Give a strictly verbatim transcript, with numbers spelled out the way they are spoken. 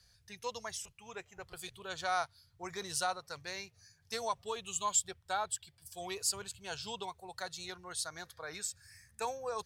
tem toda uma estrutura aqui da prefeitura já organizada também, tem o apoio dos nossos deputados, que são eles que me ajudam a colocar dinheiro no orçamento para isso. Então eu